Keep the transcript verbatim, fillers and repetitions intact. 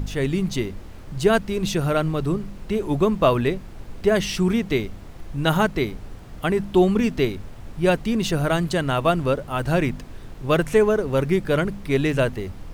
शैलींचे ज्या तीन शहरांमधून ते उगम पावले त्या शुरी-ते, नहा-ते आणि तोमरी-ते या तीन शहरांच्या नावांवर आधारित वरचेवर वर्गीकरण केले जाते.